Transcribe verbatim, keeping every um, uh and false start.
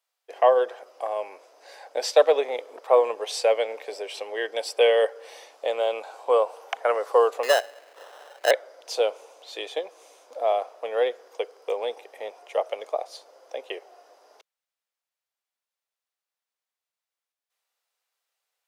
hard. Um, I'm going to start by looking at problem number seven because there's some weirdness there, and then we'll kind of move forward from that. All right, so see you soon. Uh, when you're ready, click the link and drop into class. Thank you.